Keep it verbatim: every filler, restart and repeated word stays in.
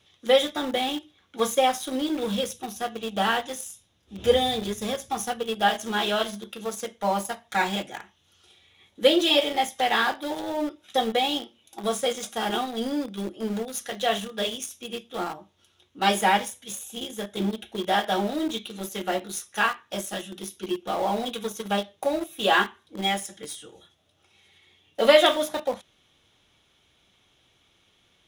Vejo também você assumindo responsabilidades grandes, responsabilidades maiores do que você possa carregar. Vem dinheiro inesperado, também vocês estarão indo em busca de ajuda espiritual. Mas Áries precisa ter muito cuidado aonde que você vai buscar essa ajuda espiritual, aonde você vai confiar nessa pessoa. Eu vejo a busca por